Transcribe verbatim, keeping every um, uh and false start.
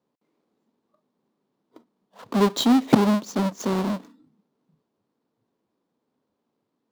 включи фильм сенсей